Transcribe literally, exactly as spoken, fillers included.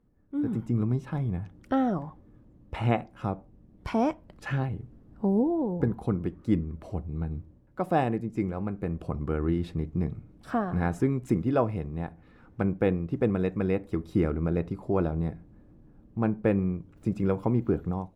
แต่จริงๆแล้วไม่ใช่นะอ้าวแพะครับแพะใช่โอ้เป็นคนไปกินผลมันกาแฟเนี่ยจริงๆแล้วมันเป็นผลเบอร์รี่ชนิดหนึ่งนะฮะซึ่งสิ่งที่เราเห็นเนี่ยมันเป็นที่เป็นเมล็ดเมล็ดเขียวๆหรือเมล็ดที่คั่วแล้วเนี่ยมันเป็นจริงๆแล้วเขามีเปลือกนอก